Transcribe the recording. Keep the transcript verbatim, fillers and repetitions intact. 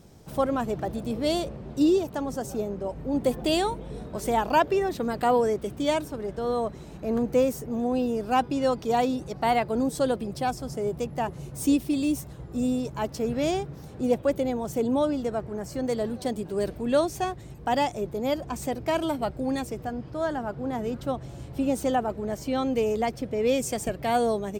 Formas de hepatitis B y estamos haciendo un testeo, o sea, rápido. Yo me acabo de testear, sobre todo en un test muy rápido que hay para con un solo pinchazo se detecta sífilis y H I V, y después tenemos el móvil de vacunación de la lucha antituberculosa para eh, tener, acercar las vacunas. Están todas las vacunas, de hecho, fíjense, la vacunación del H P V se ha acercado más de